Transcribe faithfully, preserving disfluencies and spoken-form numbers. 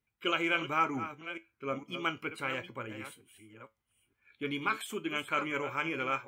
kelahiran baru dalam iman percaya kepada Yesus. Yang dimaksud dengan karunia rohani adalah